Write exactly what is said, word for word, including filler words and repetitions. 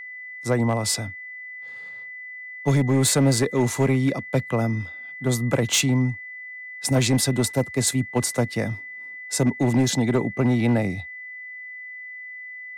Zajímala se. Pohybuju se mezi euforií a peklem. Dost brečím. Snažím se dostat ke svý podstatě. Jsem uvnitř někdo úplně jiný.